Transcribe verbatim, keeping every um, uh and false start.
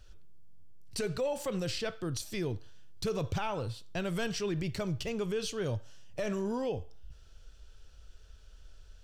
To go from the shepherd's field to the palace and eventually become king of Israel and rule